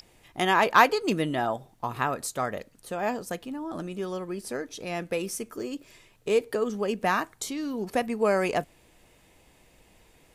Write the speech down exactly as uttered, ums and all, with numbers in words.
And I, I didn't even know how it started. So I was like, you know what, let me do a little research. And basically, it goes way back to February of